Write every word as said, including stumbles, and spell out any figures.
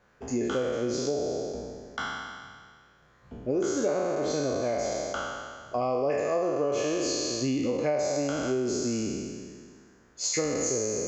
is visible. Now this is about one hundred percent opacity. Uh, like other brushes, the opacity is the strength setting.